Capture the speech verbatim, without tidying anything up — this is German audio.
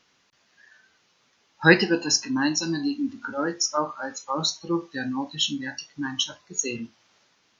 Heute wird das gemeinsame liegende Kreuz auch als Ausdruck der nordischen Wertegemeinschaft gesehen.